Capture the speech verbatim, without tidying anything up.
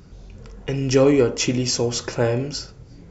Enjoy your Chilli Sauce Clams